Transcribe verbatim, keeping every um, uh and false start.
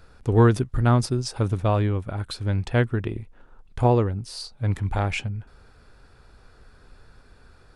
The words it pronounces have the value of acts of integrity, tolerance, and compassion.